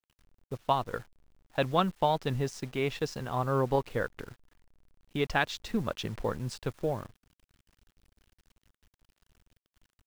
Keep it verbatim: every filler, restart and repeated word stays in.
The father had one fault in his sagacious and honorable character. He attached too much importance to form.